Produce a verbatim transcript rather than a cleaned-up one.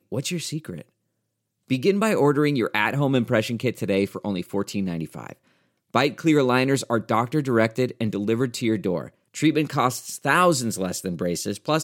What's your secret? Begin by ordering your at-home impression kit today for only fourteen ninety-five. Bite Clear aligners are doctor-directed and delivered to your door. Treatment costs thousands less than braces, plus